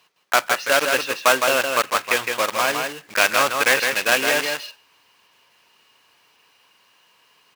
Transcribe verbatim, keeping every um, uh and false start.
A pesar de su falta de formación formal, ganó tres medallas